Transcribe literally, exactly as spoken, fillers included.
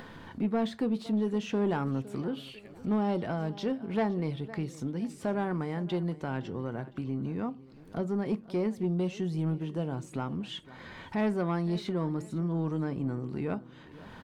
Bir başka biçimde de şöyle anlatılır. Noel ağacı Ren Nehri kıyısında hiç sararmayan cennet ağacı olarak biliniyor. Adına ilk kez bin beş yüz yirmi birde rastlanmış. Her zaman yeşil olmasının uğruna inanılıyor.